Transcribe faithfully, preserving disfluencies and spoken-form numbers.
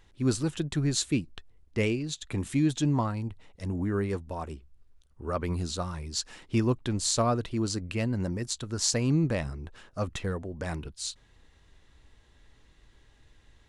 He was lifted to his feet, dazed, confused in mind, and weary of body. Rubbing his eyes, he looked and saw that he was again in the midst of the same band of terrible bandits.